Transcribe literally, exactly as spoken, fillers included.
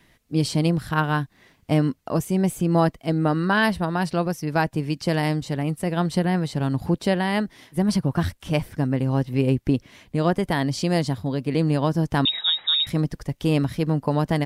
ישנים חרה, הם עושים משימות, הם ממש ממש לא בסביבה הטבעית שלהם, של האינסטגרם שלהם ושל הנוחות שלהם. זה מה שכל כך כיף גם בלראות וי איי פי. לראות את האנשים האלה שאנחנו רגילים לראות אותם הכי מתוקתקים, הכי במקומות